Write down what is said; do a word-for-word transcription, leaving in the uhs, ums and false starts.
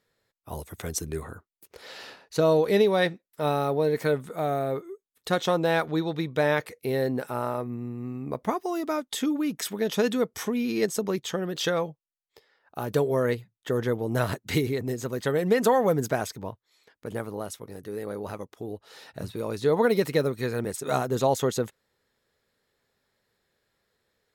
all of her friends that knew her. So anyway, I uh, wanted to kind of uh, touch on that. We will be back in um, probably about two weeks. We're going to try to do a pre-N C double A tournament show. Uh, don't worry, Georgia will not be in the N C double A tournament, in men's or women's basketball. But nevertheless, we're going to do it anyway. We'll have a pool as we always do. We're going to get together because I miss. Uh, there's all sorts of